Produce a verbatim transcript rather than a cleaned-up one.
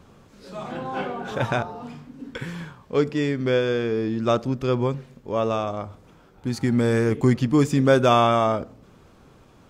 Ok, mais je la trouve très bonne. Voilà. Puisque mes coéquipiers aussi m'aident à